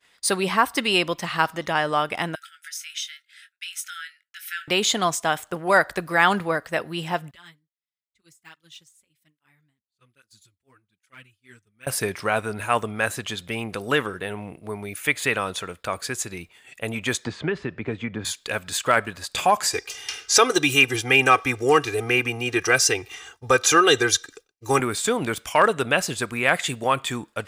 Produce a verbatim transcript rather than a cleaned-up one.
So we have to be able to have the dialogue and the conversation based on the foundational stuff, the work, the groundwork that we have done to establish a safe environment. Sometimes it's important to try to hear the message rather than how the message is being delivered. And when we fixate on sort of toxicity and you just dismiss it because you just have described it as toxic, some of the behaviors may not be warranted and maybe need addressing, but certainly there's going to assume there's part of the message that we actually want to address